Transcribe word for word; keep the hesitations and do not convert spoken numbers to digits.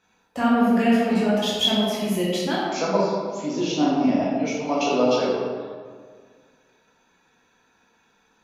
Tam w grę wchodziła też przemoc fizyczna? Przemoc fizyczna nie. Już tłumaczę dlaczego.